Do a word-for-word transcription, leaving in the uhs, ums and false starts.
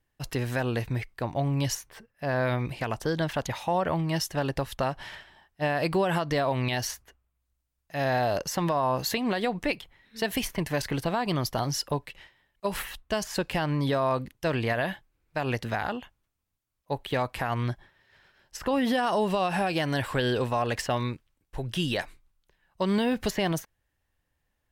att det är väldigt mycket om ångest eh, hela tiden, för att jag har ångest väldigt ofta. Eh, igår hade jag ångest eh, som var så himla jobbig. Mm. Så jag visste inte vad jag skulle ta vägen någonstans. Och ofta så kan jag dölja det väldigt väl. Och jag kan skoja och vara hög energi och vara liksom på G. Och nu på senaste